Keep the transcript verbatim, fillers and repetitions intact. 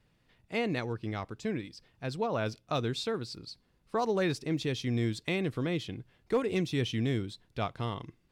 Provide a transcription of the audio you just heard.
and networking opportunities, as well as other services. For all the latest M T S U news and information, go to M T S U news dot com.